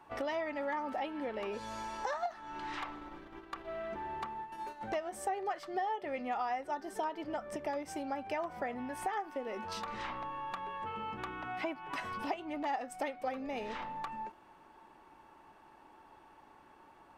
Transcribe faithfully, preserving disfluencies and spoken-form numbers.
glaring around angrily. Ah! There was so much murder in your eyes, I decided not to go see my girlfriend in the sand village. Hey, blame your nerves, don't blame me.